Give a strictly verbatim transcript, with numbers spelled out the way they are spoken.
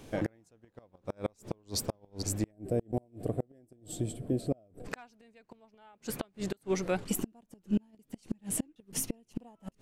granica wiekowa. Teraz to już zostało zdjęte i mam trochę więcej niż trzydzieści pięć lat. W każdym wieku można przystąpić do służby. Jestem bardzo dumna, jesteśmy razem, żeby wspierać brata.